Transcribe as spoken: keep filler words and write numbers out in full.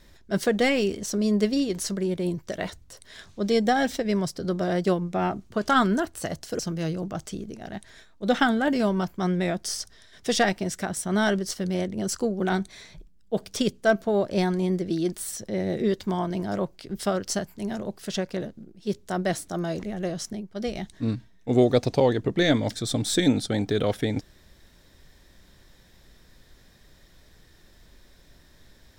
Men för dig som individ så blir det inte rätt. Och det är därför vi måste då börja jobba på ett annat sätt för som vi har jobbat tidigare. Och då handlar det ju om att man möts, Försäkringskassan, Arbetsförmedlingen, skolan, och tittar på en individs eh, utmaningar och förutsättningar och försöker hitta bästa möjliga lösning på det. Mm. Och våga ta tag i problem också som syns och inte idag finns.